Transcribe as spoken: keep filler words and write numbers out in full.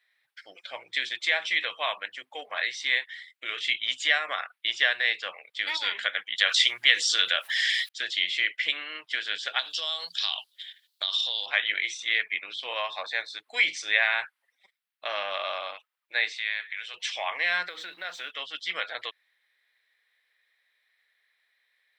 普通就是家具的话，我们就购买一些，比如去宜家嘛，宜家那种就是可能比较轻便式的，自己去拼，就是是安装好。然后还有一些，比如说好像是柜子呀，呃，那些比如说床呀，都是那时都是基本上都。